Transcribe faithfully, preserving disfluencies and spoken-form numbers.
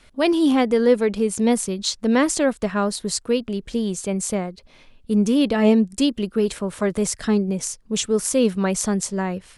When he had delivered his message, the master of the house was greatly pleased and said, "Indeed, I am deeply grateful for this kindness, which will save my son's life."